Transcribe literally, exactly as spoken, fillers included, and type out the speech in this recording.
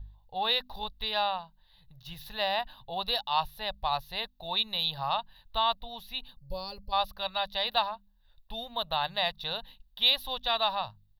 ओए खोतेआ। जिसलै ओह्दे आस्सै-पास्सै कोई नेईं हा तां तूं उस्सी बाल पास करना चाहिदा हा। तूं मदानै च केह् सोचा दा हा?